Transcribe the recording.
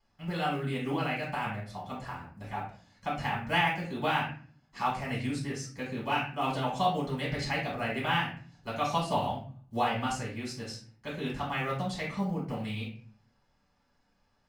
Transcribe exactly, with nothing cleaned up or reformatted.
เวลาเราเรียนรู้อะไรก็ตามเนี่ยสองคำถามนะครับคำถามแรกก็คือว่า how can I use this ก็คือว่าเราจะเอาข้อมูลตรงนี้ไปใช้กับอะไรได้บ้างแล้วก็ข้อสอง why must I use this ก็คือทำไมเราต้องใช้ข้อมูลตรงนี้